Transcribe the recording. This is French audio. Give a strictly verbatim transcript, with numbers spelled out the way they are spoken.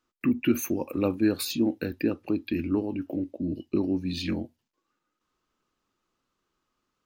Toutefois, la version interprétée lors du concours Eurovision.